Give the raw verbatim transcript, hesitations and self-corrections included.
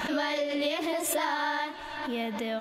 والإحسان